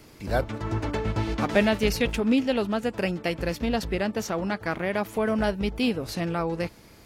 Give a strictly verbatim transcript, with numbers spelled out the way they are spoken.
Apenas dieciocho mil de los más de treinta y tres mil aspirantes a una carrera fueron admitidos en la U D E C.